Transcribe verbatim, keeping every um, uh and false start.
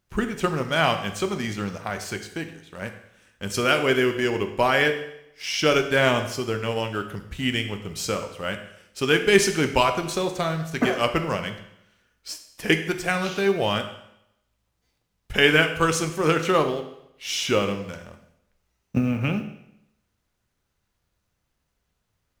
predetermined amount, and some of these are in the high six figures, right? And so that way they would be able to buy it, shut it down, so they're no longer competing with themselves, right? So they basically bought themselves time to get up and running, take the talent they want, pay that person for their trouble, shut them down. Mm-hmm.